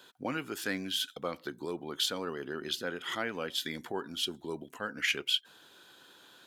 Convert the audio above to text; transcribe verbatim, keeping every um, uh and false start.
One of the things about the Global Accelerator is that it highlights the importance of global partnerships.